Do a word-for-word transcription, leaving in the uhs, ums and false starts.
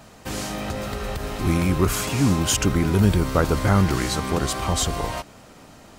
We refuse to be limited by the boundaries of what is possible.